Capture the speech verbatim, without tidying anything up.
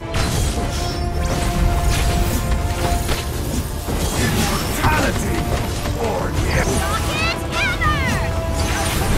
Immortality! Or yes!